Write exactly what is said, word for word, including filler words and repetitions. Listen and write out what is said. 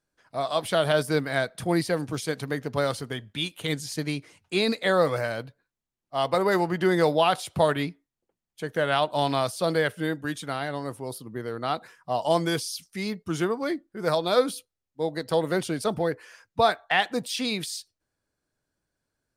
Uh, Upshot has them at twenty-seven percent to make the playoffs if they beat Kansas City in Arrowhead. Uh, by the way, we'll be doing a watch party. Check that out on uh, Sunday afternoon. Breach and I, I don't know if Wilson will be there or not, uh, on this feed, presumably. Who the hell knows? We'll get told eventually at some point. But at the Chiefs,